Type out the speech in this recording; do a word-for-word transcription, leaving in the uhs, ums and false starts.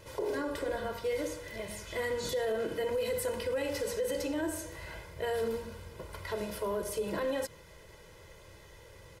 now, two and a half years. Yes. And um, then we had some curators visiting us, um, coming for seeing Anja.